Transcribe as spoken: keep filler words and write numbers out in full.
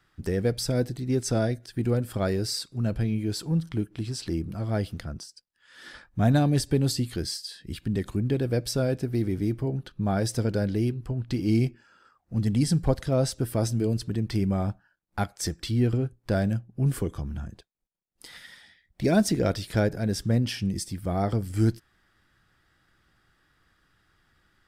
Der Webseite, die dir zeigt, wie du ein freies, unabhängiges und glückliches Leben erreichen kannst. Mein Name ist Benno Siegrist. Ich bin der Gründer der Webseite w w w punkt meistere dein leben punkt de und in diesem Podcast befassen wir uns mit dem Thema Akzeptiere deine Unvollkommenheit. Die Einzigartigkeit eines Menschen ist die wahre Würze.